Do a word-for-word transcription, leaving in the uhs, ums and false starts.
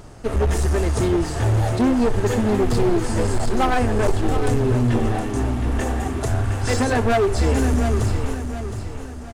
For the disabilities, doing it for the communities, Lion Reggie, celebrating.